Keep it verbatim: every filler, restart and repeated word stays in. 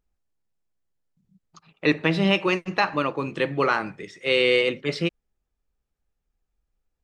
El P S G cuenta, bueno, con tres volantes. Eh, el P S G